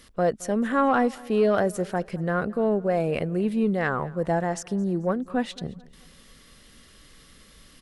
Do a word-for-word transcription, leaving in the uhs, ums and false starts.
But somehow I feel as if I could not go away and leave you now without asking you one question.